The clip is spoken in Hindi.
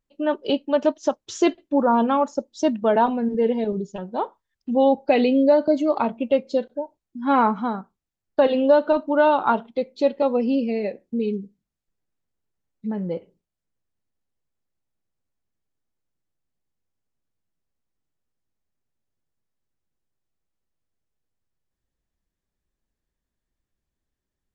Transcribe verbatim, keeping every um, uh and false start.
न, एक मतलब सबसे पुराना और सबसे बड़ा मंदिर है उड़ीसा का। वो कलिंगा का जो आर्किटेक्चर का, हाँ हाँ, कलिंगा का पूरा आर्किटेक्चर का वही है मेन मंदिर।